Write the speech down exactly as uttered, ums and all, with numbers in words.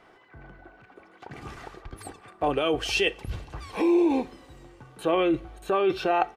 Oh no, shit. Sorry, sorry chat.